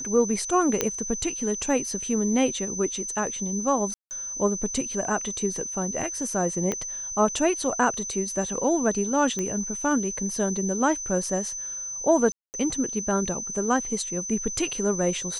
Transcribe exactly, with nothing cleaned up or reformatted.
but will be stronger if the particular traits of human nature which its action involves, or the particular aptitudes that find exercise in it, are traits or aptitudes that are already largely and profoundly concerned in the life process, or that are intimately bound up with the life history of the particular racial